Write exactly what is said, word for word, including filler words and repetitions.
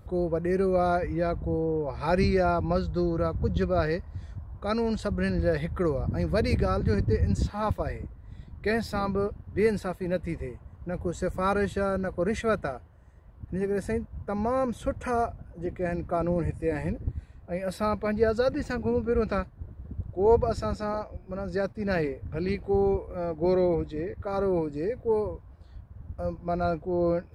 को वॾेरो आहे या को हारी आहे मज़दूर आहे कुझु बि आहे कानून सभिनीनि लाइ हिकिड़ो आहे ऐं वॾी ॻाल्हि जो हिते इंसाफ़ आहे कंहिंसां बि बेइंसाफ़ी नथी थिए न को सिफ़ारिश आहे न को रिश्वत आहे हिन जे करे साईं तमामु सुठा जेके आहिनि कानून हिते आहिनि ऐं असां पंहिंजी आज़ादी सां घुमूं फिरूं था को बि असां सां माना ज़्यादती न आहे भली को गोरो हुजे कारो हुजे को माना को